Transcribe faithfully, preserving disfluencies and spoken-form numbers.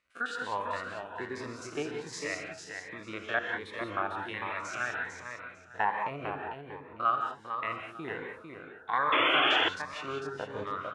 First of all, then, it is a mistake to say, through the objectors to Hegelian science, that anger, love, and fear are affections that will not